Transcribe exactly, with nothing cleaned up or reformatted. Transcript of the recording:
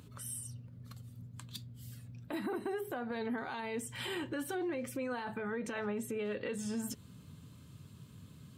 Stuff in her eyes. This one makes me laugh every time I see it. It's just